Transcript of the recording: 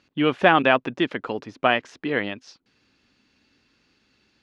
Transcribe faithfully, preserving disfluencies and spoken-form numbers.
You have found out the difficulties by experience.